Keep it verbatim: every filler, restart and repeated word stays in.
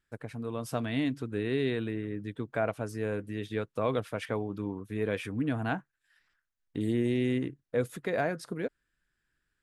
da questão do lançamento dele, de que o cara fazia dias de autógrafo, acho que é o do Vieira Júnior, né? E eu fiquei, aí eu descobri